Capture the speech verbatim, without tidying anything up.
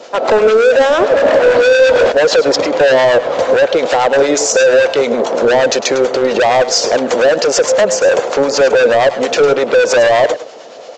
La comunidad. Most of these people are working families. They're working one to two, three jobs, and rent is expensive. Foods are going up, utility bills are up.